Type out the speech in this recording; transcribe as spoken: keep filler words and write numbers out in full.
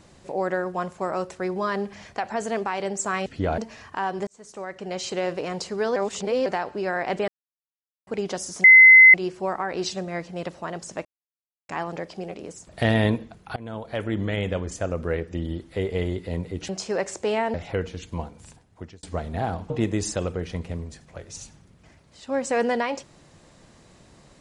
Order one four zero three one that President Biden signed um, this historic initiative, and to really show that we are advancing equity, justice, and opportunity for our Asian American, Native Hawaiian, and Pacific Islander communities. And I know every May that we celebrate the A A N H to expand Heritage Month, which is right now. How did this celebration come into place? Sure. So in the nineteen